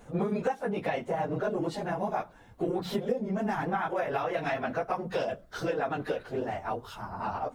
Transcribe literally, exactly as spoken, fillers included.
มึงก็สนิทกับไอ้แจนมึงก็รู้ใช่ไหมว่าแบบกูคิดเรื่องนี้มานานมากเว้ยแล้วยังไงมันก็ต้องเกิดขึ้นแล้วมันเกิดขึ้นแล้วครับ